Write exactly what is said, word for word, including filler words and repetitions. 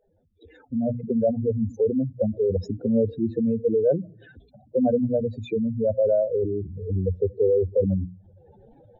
Una vez que tengamos los informes, tanto de la C I C como del Servicio Médico Legal, tomaremos las decisiones ya para el, el efecto de forma.